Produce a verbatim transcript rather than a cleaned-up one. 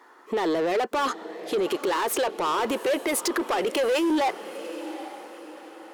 நல்ல வேளைப்பா, இன்னைக்கு கிளாஸ்ல பாதி பேர் டெஸ்டுக்கு படிக்கவே இல்லை.